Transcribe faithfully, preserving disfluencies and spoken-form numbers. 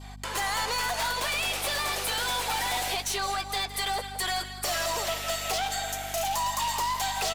Hit you with that do do do do.